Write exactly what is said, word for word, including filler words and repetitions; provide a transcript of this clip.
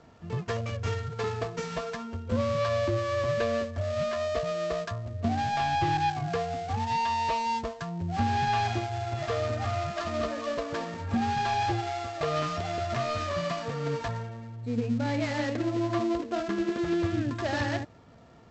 చిన్మయ రూపం